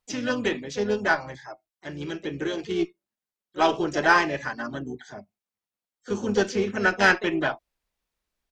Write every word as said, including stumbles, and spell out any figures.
ไม่ใช่เรื่องเด่นไม่ใช่เรื่องดังเลยครับอันนี้มันเป็นเรื่องที่เราควรจะได้ในฐานะมนุษย์ครับคือคุณจะtreatพนักงานเป็นแบบ